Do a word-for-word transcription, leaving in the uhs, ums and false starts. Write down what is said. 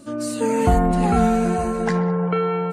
surrender.